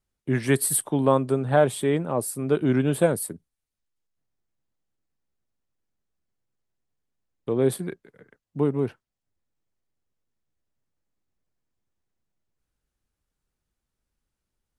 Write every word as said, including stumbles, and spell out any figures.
Ücretsiz kullandığın her şeyin aslında ürünü sensin. Dolayısıyla buyur buyur.